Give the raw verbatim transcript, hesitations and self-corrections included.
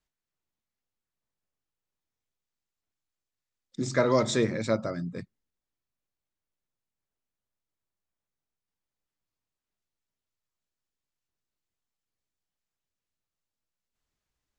Escargot, sí, exactamente.